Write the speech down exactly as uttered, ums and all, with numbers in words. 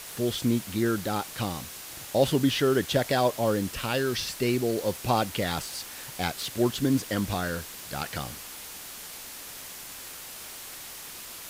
full sneak gear dot com. Also be sure to check out our entire stable of podcasts at sportsmans empire dot com.